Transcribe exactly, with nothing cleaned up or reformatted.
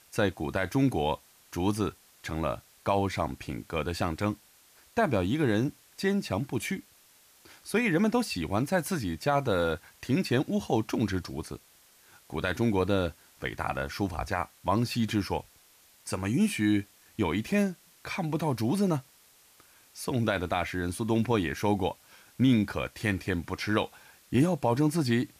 在古代中国，竹子成了高尚品格的象征，代表一个人坚强不屈。所以人们都喜欢在自己家的庭前屋后种植竹子。古代中国的伟大的书法家王羲之说：“怎么允许有一天看不到竹子呢？”宋代的大诗人苏东坡也说过：“宁可天天不吃肉，也要保证自己